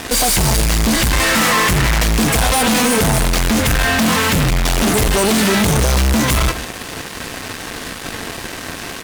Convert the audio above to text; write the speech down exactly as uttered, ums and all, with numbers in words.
Cada vida,